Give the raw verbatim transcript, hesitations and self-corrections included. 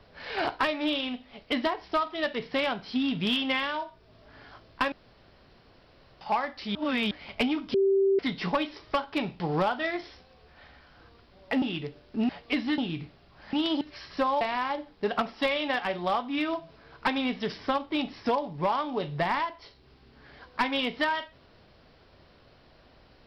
I mean, is that something that they say on T V now? I'm hard to you, and you get to Joyce fucking Brothers? I need, is it need, need so bad that I'm saying that I love you? I mean, is there something so wrong with that? I mean, is that